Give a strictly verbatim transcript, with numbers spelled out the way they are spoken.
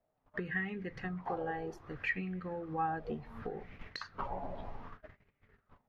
Behind the temple lies the Tringle Wadi Fort.